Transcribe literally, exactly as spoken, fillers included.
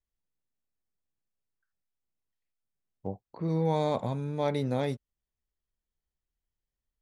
僕はあんまりない